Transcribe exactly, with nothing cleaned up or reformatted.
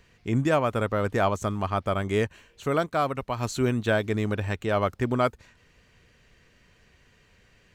ඉන්දියාව අතර පැවති අවසන් මහා තරගයේ ශ්‍රී ලංකාවට පහසුවෙන් ජය ගැනීමට හැකියාවක් තිබුණත්